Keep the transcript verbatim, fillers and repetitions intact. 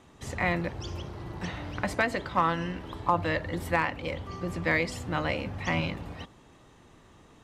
And I suppose a con of it is that it was a very smelly paint.